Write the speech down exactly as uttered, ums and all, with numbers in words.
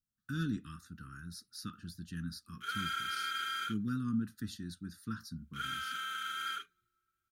Early arthrodires, such as the genus Arctophis, were well-armoured fishes with flattened bodies.